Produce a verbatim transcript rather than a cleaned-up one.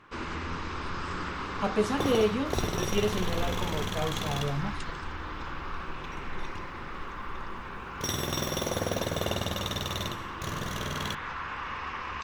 A pesar de ello, se prefiere señalar como causa a la magia.